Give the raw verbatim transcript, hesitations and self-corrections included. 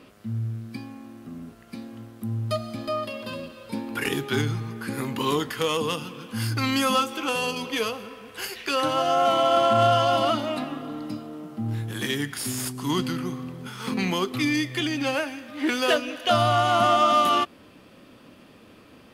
Припив бокала, мила zdravlja, lyg skudrų mokyklinė lenta.